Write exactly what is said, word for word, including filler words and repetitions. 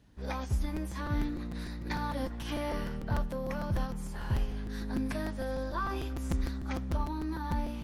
Lost in time, not a care about the world outside, under the lights, up all night.